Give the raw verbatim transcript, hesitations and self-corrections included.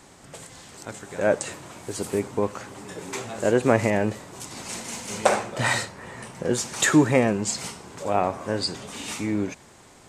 I forgot. That is a big book. That is my hand. That is two hands. Wow, that is huge.